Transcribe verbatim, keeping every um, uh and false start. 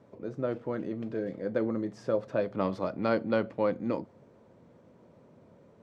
There's no point even doing it. They wanted me to self-tape, and I was like, nope, no point. Not.